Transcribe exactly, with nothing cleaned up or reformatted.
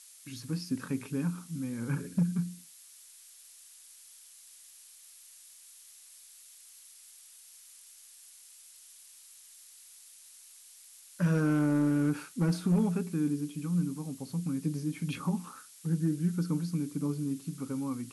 Je sais pas si c'est très clair, mais euh, euh, bah souvent en fait les, les étudiants venaient nous voir en pensant qu'on était des étudiants au début, parce qu'en plus on était dans une équipe vraiment avec